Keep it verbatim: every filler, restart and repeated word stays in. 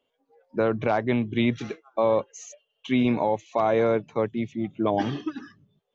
The dragon breathed a stream of fire thirty feet long.